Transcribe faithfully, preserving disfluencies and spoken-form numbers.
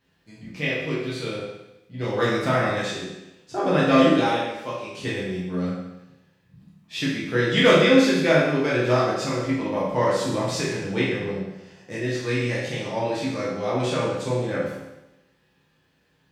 And you can't put just a, you know, regular tire on that shit. So I'm like, dog, you gotta be fucking kidding me, bro. Should be crazy. You know, dealerships gotta do a better job at telling people about parts too. I'm sitting in the waiting room, and this lady had came all, she's like, well, I wish y'all would have told me that before.